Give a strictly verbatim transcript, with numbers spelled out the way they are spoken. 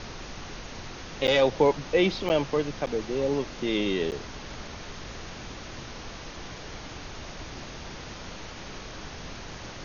É, o cor... é isso mesmo, cor do cabedelo que...